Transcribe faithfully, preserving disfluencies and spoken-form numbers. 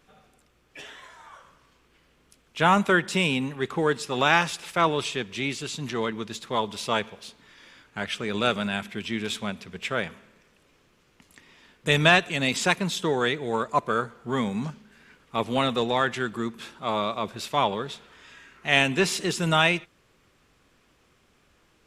John thirteen records the last fellowship Jesus enjoyed with his twelve disciples. Actually eleven after Judas went to betray him. They met in a second story or upper room of one of the larger groups uh, of his followers. And this is the night